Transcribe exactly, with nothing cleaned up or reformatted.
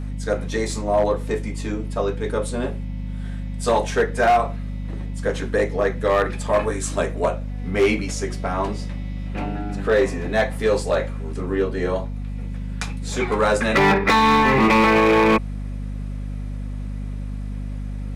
It's got the Jason Lawler fifty-two Tele pickups in it. It's all tricked out. It's got your Bakelite guard. Guitar weighs like what, maybe six pounds. It's crazy. The neck feels like the real deal. Super resonant.